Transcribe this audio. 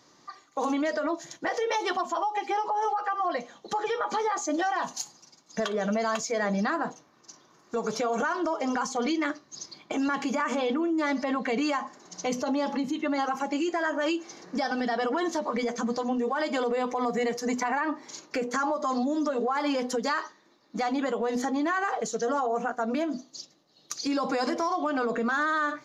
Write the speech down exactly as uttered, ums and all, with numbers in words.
Cojo mi metro, ¿no? Metro y medio, por favor, que quiero coger un guacamole. Un poquillo más para allá, señora. Pero ya no me da ansiedad ni nada. Lo que estoy ahorrando en gasolina, en maquillaje, en uñas, en peluquería. Esto a mí al principio me daba fatiguita a la raíz, ya no me da vergüenza porque ya estamos todo el mundo iguales. Yo lo veo por los directos de Instagram, que estamos todo el mundo iguales y esto ya, ya ni vergüenza ni nada, eso te lo ahorra también. Y lo peor de todo, bueno, lo que más